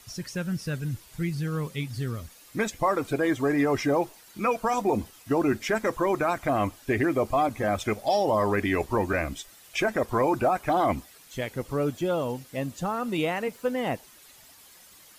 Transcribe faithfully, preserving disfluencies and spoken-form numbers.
six seven seven, three zero eight zero. Missed part of today's radio show? No problem. Go to check a pro dot com to hear the podcast of all our radio programs. check a pro dot com. Check a Pro Joe and Tom the Addict Finette.